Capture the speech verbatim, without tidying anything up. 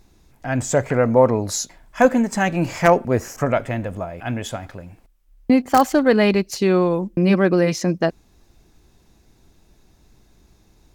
and circular models. How can the tagging help with product end of life and recycling? It's also related to new regulations that